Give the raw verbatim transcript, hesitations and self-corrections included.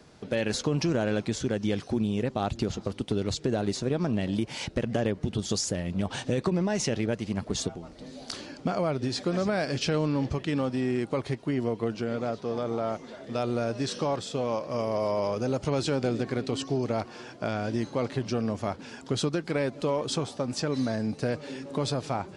per scongiurare la chiusura di alcuni reparti o soprattutto dell'ospedale di Sovriamanelli per dare appunto sostegno. Eh, come mai si è arrivati fino a questo punto? Ma guardi, secondo me c'è un, un pochino di qualche equivoco generato dalla, dal discorso uh, dell'approvazione del decreto Scura uh, di qualche giorno fa. Questo decreto sostanzialmente cosa fa?